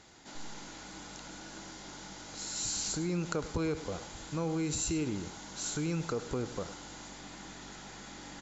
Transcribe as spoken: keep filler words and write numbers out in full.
свинка пеппа новые серии свинка пеппа